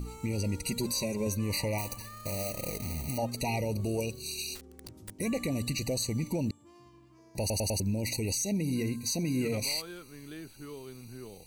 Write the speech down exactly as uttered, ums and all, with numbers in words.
mi az, amit ki tud szervezni a saját uh, naptáradból. Érdekelne egy kicsit az, hogy mit gondol most, hogy a személyi, személyes